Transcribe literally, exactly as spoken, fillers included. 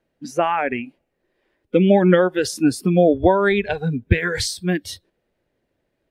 anxiety, the more nervousness, the more worried of embarrassment,